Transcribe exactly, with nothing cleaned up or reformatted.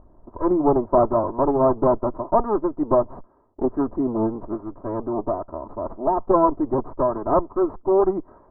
any winning five dollar money line bet. That's one hundred fifty bucks if your team wins. Visit FanDuel dot com slash locked on to get started. I'm Chris Gordy.